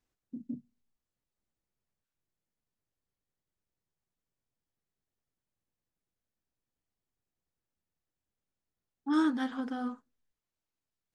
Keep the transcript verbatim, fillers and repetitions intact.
ああ、なるほど。